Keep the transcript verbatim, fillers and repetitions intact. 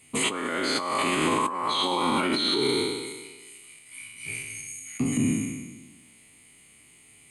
Play ice hockey for Oswald High School.